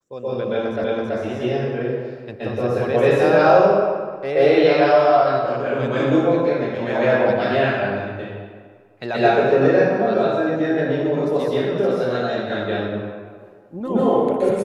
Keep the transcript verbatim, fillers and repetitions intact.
Volverlas casi siempre. Entonces, por ese lado, he llegado a encontrar un buen grupo que me, que me voy a acompañar realmente. El aprender es como lo vas a sentir del mismo grupo siempre o se van a ir cambiando. No, porque